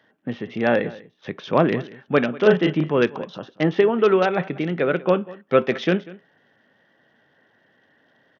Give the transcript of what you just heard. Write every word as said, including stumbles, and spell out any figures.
necesidades sexuales, bueno, todo este tipo de cosas. En segundo lugar, las que tienen que ver con protección